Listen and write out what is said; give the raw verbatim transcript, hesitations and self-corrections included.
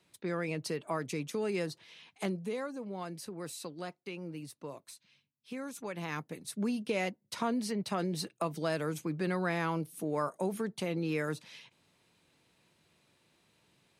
experience at R J Julia's, and they're the ones who are selecting these books. Here's what happens. We get tons and tons of letters. We've been around for over ten years.